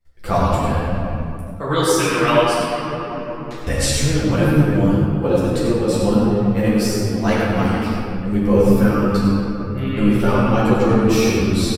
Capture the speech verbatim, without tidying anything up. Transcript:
Contra. A real Cinderella story. That's true. What if we won? What if the two of us won and it was like Mike and we both found, mm-hmm. and we found Michael Jordan's shoes?